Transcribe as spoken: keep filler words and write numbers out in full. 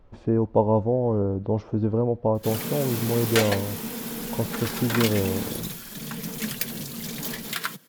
fait auparavant, euh, dont je faisais vraiment pas attention, ils m'ont aidé à construire plusieurs, euh,